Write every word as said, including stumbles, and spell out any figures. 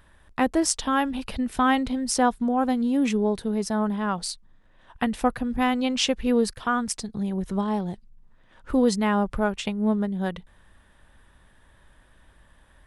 At this time he confined himself more than usual to his own house, and for companionship he was constantly with Violet, who was now approaching womanhood.